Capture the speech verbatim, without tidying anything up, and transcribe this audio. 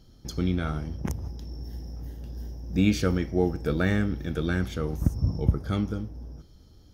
twenty-nine. These shall make war with the Lamb, and the Lamb shall overcome them.